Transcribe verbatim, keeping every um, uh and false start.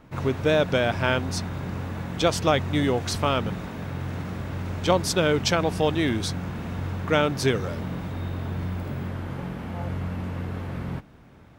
With their bare hands, just like New York's firemen. Jon Snow, Channel four News, Ground Zero.